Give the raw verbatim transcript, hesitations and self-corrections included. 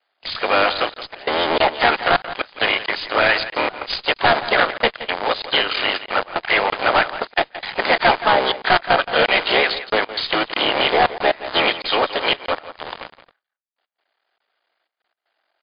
Распространение контрактов строительства исполнительности танкеров для перевозки жизненно-природного груза для компании «Катар Энерджи» стоимостью три миллиарда девятьсот миллионов.